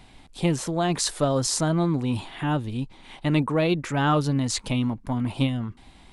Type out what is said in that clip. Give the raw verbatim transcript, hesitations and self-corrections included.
His legs felt suddenly heavy, and a great drowsiness came upon him.